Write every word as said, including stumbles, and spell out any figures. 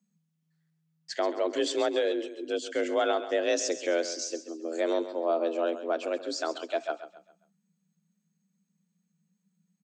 Parce qu'en plus, moi, de, de ce que je vois, l'intérêt, c'est que si c'est vraiment pour réduire les courbatures et tout, c'est un truc à faire.